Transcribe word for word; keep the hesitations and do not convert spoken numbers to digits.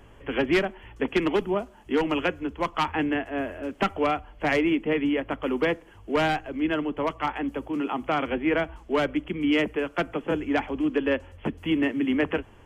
غزيرة، لكن غدوة يوم الغد نتوقع أن تقوى فاعلية هذه التقلبات، ومن المتوقع أن تكون الأمطار غزيرة وبكميات قد تصل إلى حدود ستين ملم.